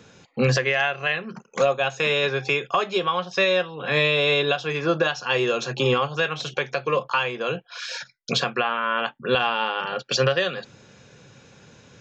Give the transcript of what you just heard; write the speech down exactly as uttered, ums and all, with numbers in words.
No sé qué, Ren lo que hace es decir, oye, vamos a hacer eh, la solicitud de las idols aquí, vamos a hacer nuestro espectáculo idol, o sea, en plan las presentaciones.